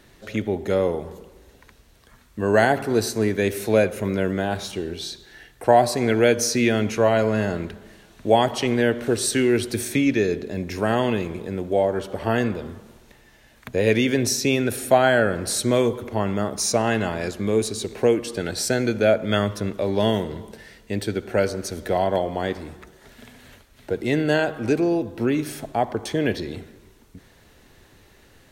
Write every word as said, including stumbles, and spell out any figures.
People go. Miraculously, they fled from their masters, crossing the Red Sea on dry land, watching their pursuers defeated and drowning in the waters behind them. They had even seen the fire and smoke upon Mount Sinai as Moses approached and ascended that mountain alone into the presence of God Almighty. But in that little brief opportunity,